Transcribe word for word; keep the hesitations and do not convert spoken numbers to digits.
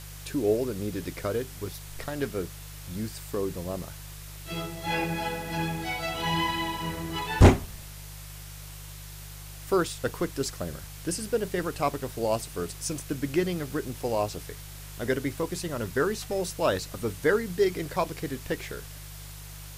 too old and needed to cut it was kind of a youth-fro dilemma. First, a quick disclaimer. This has been a favorite topic of philosophers since the beginning of written philosophy. I'm going to be focusing on a very small slice of a very big and complicated picture.